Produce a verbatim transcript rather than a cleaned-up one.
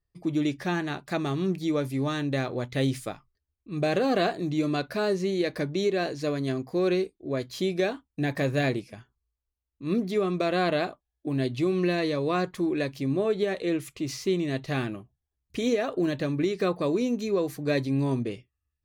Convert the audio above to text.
kujulikana kama mji wa viwanda wa taifa. Mbarara ndiyo makazi ya kabila za Wanyankore, Wachiga na kadhalika. Mji wa Mbarara una jumla ya watu laki moja elfu tisini na tano. Pia unatambulika kwa wingi wa ufugaji ng'ombe.